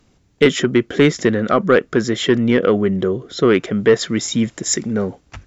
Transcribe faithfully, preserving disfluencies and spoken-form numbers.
It should be placed in an upright position near A window so it can best receive the signal.